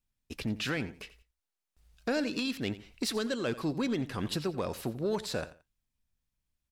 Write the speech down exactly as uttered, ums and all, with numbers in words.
He can drink. Early evening is when the local women come to the well for water.